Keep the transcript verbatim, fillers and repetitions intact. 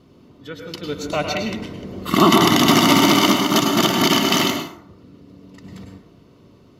Just until it's touching.